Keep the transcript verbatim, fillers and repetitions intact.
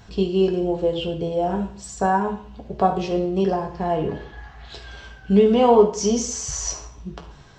qui est les mauvaises journées, ça, ou pas besoin ni la caillou. Numéro dix,